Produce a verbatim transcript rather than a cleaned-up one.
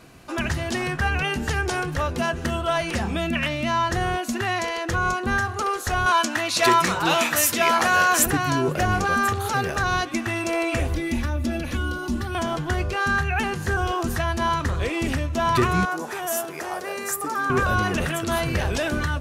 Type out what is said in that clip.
معتني بعز من فوق الثريا من عيال سليمان الروسان نشام الرجال كرم المقدرية في حفل حافظ قال عز وسلامة. جديد وحصري على استديو الحمية.